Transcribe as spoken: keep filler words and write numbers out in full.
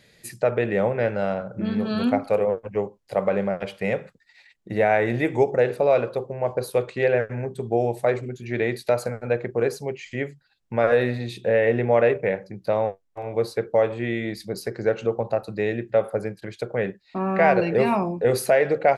esse tabelião, né, na, no, no Uhum. cartório onde eu trabalhei mais tempo. E aí ligou para ele e falou: Olha, tô com uma pessoa aqui, ela é muito boa, faz muito direito, está saindo daqui por esse motivo, mas é, ele mora aí perto. Então você pode, se você quiser, eu te dou o contato dele para fazer entrevista com ele. Ah, Cara, eu, legal. eu saí do